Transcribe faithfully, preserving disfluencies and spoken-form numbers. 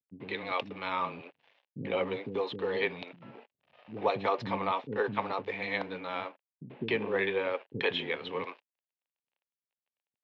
getting off the mound, and, you know, everything feels great, and like how it's coming off or coming out the hand, and uh, getting ready to pitch again is what I'm